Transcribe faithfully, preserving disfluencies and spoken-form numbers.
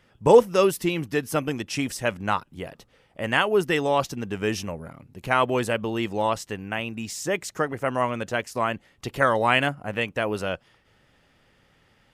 Both those teams did something the Chiefs have not yet, and that was they lost in the divisional round. The Cowboys, I believe, lost in ninety-six, correct me if I'm wrong on the text line, to Carolina. I think that was a